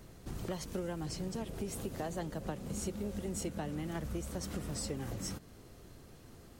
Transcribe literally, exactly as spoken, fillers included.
Les programacions artístiques en què participin principalment artistes professionals.